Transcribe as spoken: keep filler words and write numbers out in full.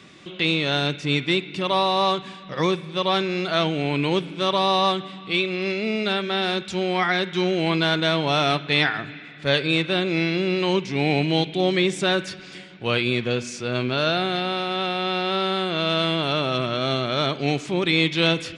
ذكرى عذرا أو نذرا إنما توعدون لواقع فإذا النجوم طمست وإذا السماء فرجت